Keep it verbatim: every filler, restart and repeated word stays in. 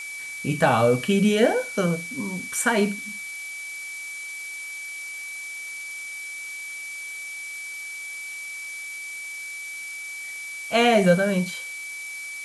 e tal. Eu queria uh, sair. É, exatamente.